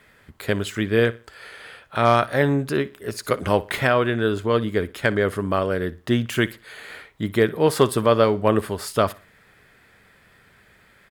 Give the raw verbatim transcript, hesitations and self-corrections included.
chemistry there. Uh, and it's got Noel Coward in it as well. You get a cameo from Marlene Dietrich. You get all sorts of other wonderful stuff.